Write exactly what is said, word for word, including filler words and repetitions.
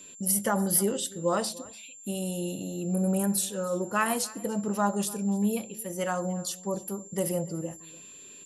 de visitar museus, que gosto, e, e monumentos eh, locais, e também provar gastronomia e fazer algum desporto de aventura.